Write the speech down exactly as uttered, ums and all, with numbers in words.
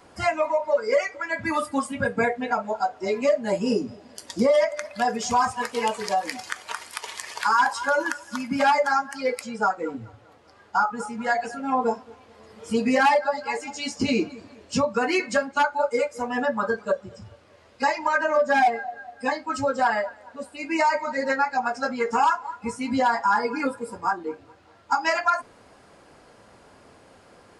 से लोगों को एक मिनट भी उस कुर्सी पे बैठने का मौका देंगे नहीं, ये मैं विश्वास करके यहाँ से जा रही हूँ। आजकल सीबीआई नाम की एक चीज आ गई है, आपने सीबीआई का सुना होगा। सीबीआई तो एक ऐसी चीज थी जो गरीब जनता को एक समय में मदद करती थी। कहीं मर्डर हो जाए, कहीं कुछ हो जाए, तो सीबीआई को दे देना का मतलब ये था कि सीबीआई आएगी, उसको संभाल लेगी। अब मेरे पास